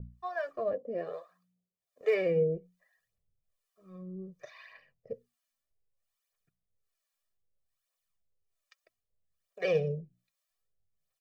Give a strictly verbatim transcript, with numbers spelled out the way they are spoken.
서운할 것 같아요. 네. 음. 그 네.